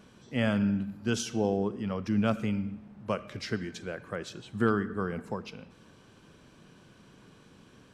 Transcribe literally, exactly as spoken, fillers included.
And this will, you know, do nothing but contribute to that crisis. Very, very unfortunate.